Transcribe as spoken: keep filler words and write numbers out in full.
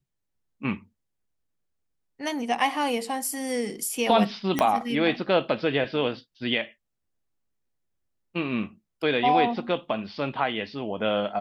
嗯。那你的爱好也算是写算文是吧，因为字之类吗？这个本身也是我的职业。嗯嗯，对的，因为这哦个本身它也是我的